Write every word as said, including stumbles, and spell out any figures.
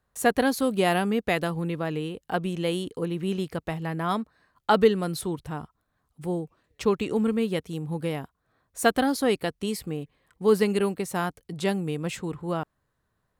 سترہ سو گیارہ میں پیدا ہونے والے ابی لئی اولیویلی کا پہلا نام ابی المنصور تھا وہ چھوٹی عمر میں یتیم ہو گیا سترہ سو اکتیس میں وہ زنگروں کے ساتھ جنگ میں مشہور ہوا ۔